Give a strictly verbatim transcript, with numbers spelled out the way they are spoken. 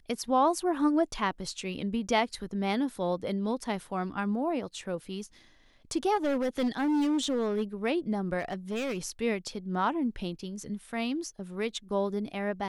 Its walls were hung with tapestry and bedecked with manifold and multiform armorial trophies, together with an unusually great number of very spirited modern paintings in frames of rich golden arabesque.